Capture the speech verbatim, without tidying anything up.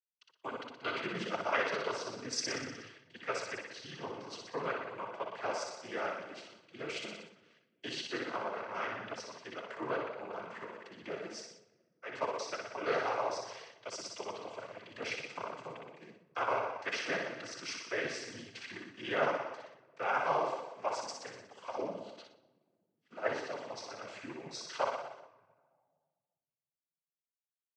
Und natürlich erweitert das so ein bisschen die Perspektive unseres Product Owner Podcasts eher in Richtung Leadership. Ich bin aber der Meinung, dass auch jeder Product Owner ein Product Leader ist. Einfach aus der Rolle heraus, dass es dort auch eine Leadership-Verantwortung gibt. Aber der Schwerpunkt des Gesprächs liegt viel eher darauf, was es denn braucht, vielleicht auch aus einer Führungskraft.